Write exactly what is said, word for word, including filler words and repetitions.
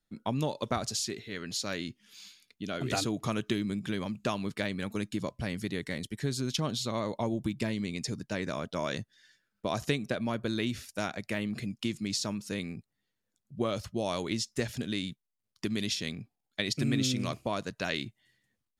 I'm not about to sit here and say, you know, I'm it's done. all kind of doom and gloom. I'm done with gaming. I'm going to give up playing video games, because the chances are I will be gaming until the day that I die. But I think that my belief that a game can give me something worthwhile is definitely diminishing, and it's diminishing mm. like by the day.